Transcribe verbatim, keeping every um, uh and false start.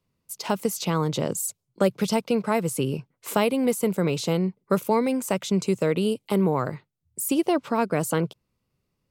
toughest challenges, like protecting privacy, fighting misinformation, reforming Section two thirty, and more. See their progress on